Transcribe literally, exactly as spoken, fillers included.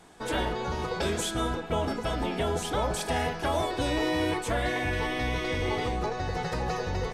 Blue smoke rolling from the old smokestack on Blue Train.